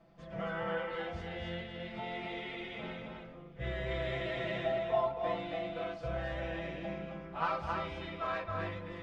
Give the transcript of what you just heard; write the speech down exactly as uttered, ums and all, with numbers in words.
It won't be the same. I'll see my baby.